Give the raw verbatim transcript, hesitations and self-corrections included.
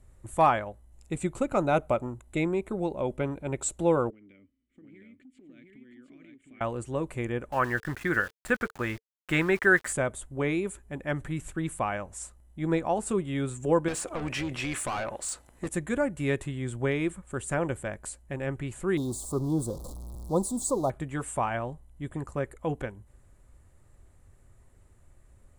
File. If you click on that button, GameMaker will open an Explorer window. From here you can select where your audio file is located on your computer. Typically, GameMaker accepts WAV and M P three files. You may also use Vorbis O G G files. It's a good idea to use WAV for sound effects and M P threes for music. Once you've selected your file, you can click Open.